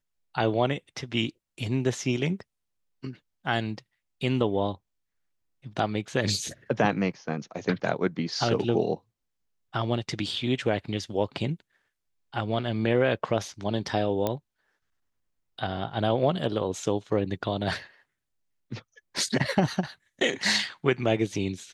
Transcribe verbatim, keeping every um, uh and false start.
I want it to be in the ceiling and in the wall, if that makes sense. That makes sense. I think that would be so love, cool. I want it to be huge where I can just walk in. I want a mirror across one entire wall. Uh, and I want a little sofa in the corner with magazines.